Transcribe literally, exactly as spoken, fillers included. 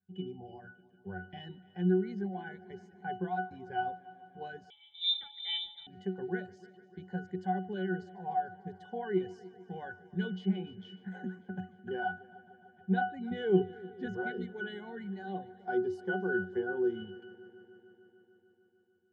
Anymore. Right. And and the reason why I, I brought these out was we took a risk because guitar players are notorious for no change. Yeah. Nothing new. Just right. Give me what I already know. I discovered fairly